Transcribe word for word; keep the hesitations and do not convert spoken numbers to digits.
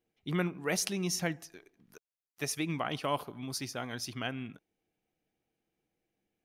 ich meine, Wrestling ist halt, deswegen war ich auch, muss ich sagen, als ich meinen